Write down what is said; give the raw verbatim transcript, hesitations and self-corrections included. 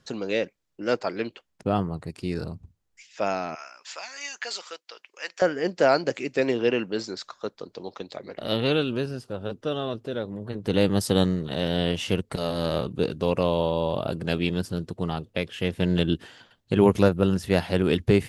المجال اللي انا اتعلمته. فاهمك اكيد اه. ف فهي كذا خطه. انت انت عندك ايه تاني غير البيزنس كخطه انت ممكن تعملها؟ غير البيزنس كخطة، انا قلت لك ممكن تلاقي مثلا آه، شركة بإدارة أجنبي مثلا تكون عاجباك، شايف ان الورك لايف بالانس فيها حلو، البي